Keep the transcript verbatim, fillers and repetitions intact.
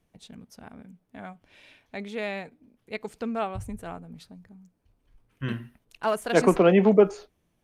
nebo co já vím. Jo. Takže jako v tom byla vlastně celá ta myšlenka. Hmm. Ale strašně jako to není vůbec,